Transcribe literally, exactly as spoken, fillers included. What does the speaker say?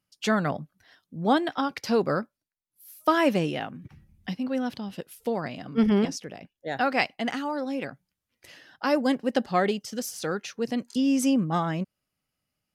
journal, First of October, five a.m. I think we left off at four a.m. Mm-hmm. yesterday. Yeah. Okay. An hour later, I went with the party to the search with an easy mind.